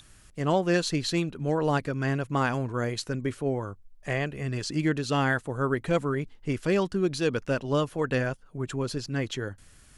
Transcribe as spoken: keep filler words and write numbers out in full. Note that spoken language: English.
In all this he seemed more like a man of my own race than before, and in his eager desire for her recovery he failed to exhibit that love for death which was his nature.